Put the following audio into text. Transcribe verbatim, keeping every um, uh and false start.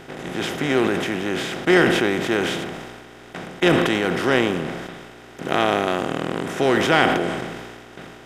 You just feel that you're just spiritually just empty or drained. Uh, for example,